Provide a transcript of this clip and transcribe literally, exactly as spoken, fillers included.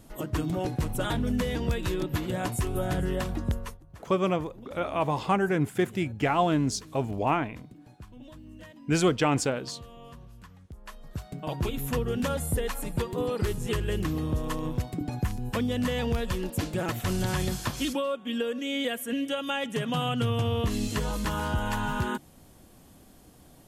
Equivalent of, of one hundred fifty gallons of wine. This is what John says.